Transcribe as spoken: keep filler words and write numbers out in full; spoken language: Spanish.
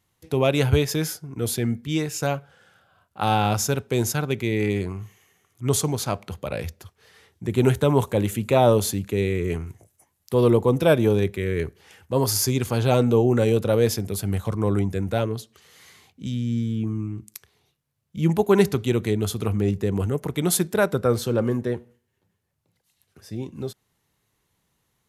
Esto varias veces nos empieza a hacer pensar de que no somos aptos para esto, de que no estamos calificados y que todo lo contrario, de que vamos a seguir fallando una y otra vez, entonces mejor no lo intentamos. Y, y un poco en esto quiero que nosotros meditemos, ¿no? Porque no se trata tan solamente, ¿sí? No,